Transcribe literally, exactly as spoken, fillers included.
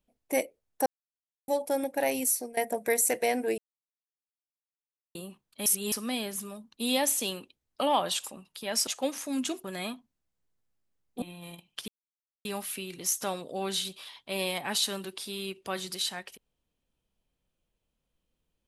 Estão voltando para isso, né? Estão percebendo isso. É isso mesmo. E assim, lógico que a gente confunde um pouco, né? É, criam filhos, estão hoje é, achando que pode deixar a